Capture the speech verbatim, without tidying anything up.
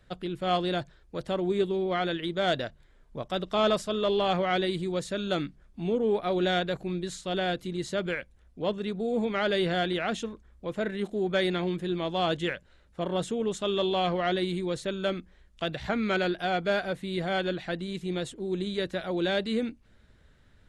الفاضلة وترويضه على العبادة. وقد قال صلى الله عليه وسلم: مروا أولادكم بالصلاة لسبع واضربوهم عليها لعشر وفرقوا بينهم في المضاجع. فالرسول صلى الله عليه وسلم قد حمل الآباء في هذا الحديث مسؤولية أولادهم